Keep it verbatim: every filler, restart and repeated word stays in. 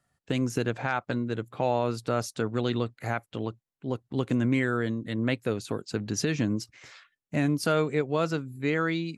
things that have happened that have caused us to really look, have to look, look, look in the mirror and, and make those sorts of decisions. And so it was a very